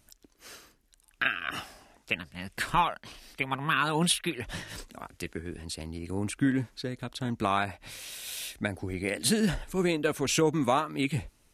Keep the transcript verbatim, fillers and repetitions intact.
Ah, den er blevet kold. Det må du meget undskylde. Nå, det behøvede han sandelig ikke undskylde, sagde kaptajn Bligh. Man kunne ikke altid forvente at få suppen varm, ikke?